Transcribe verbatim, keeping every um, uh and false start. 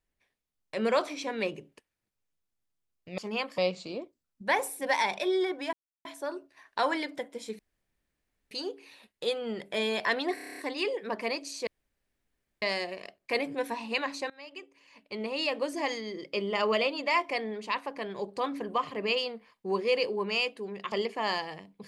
مرات هشام ماجد، عشان هي مخ... ماشي. بس بقى اللي بيحصل او اللي بتكتشفيه ان آه، امينه خليل ما كانتش آه، كانت مفهمه هشام ماجد ان هي جوزها ال- الاولاني ده كان مش عارفه، كان قبطان في البحر باين وغرق ومات ومخلفه